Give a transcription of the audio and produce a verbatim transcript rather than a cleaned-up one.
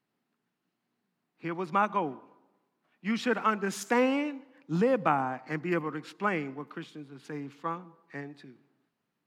Here was my goal. You should understand, live by, and be able to explain what Christians are saved from and to.